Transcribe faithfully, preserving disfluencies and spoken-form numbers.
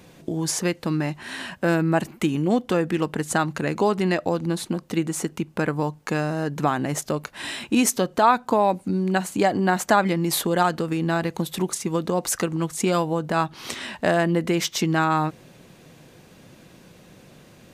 u Svetome Martinu. To je bilo pred sam kraj godine, odnosno trideset prvog dvanaestog Isto tako nastavljeni su radovi na rekonstrukciji vodoopskrbnog cjevovoda Nedešćina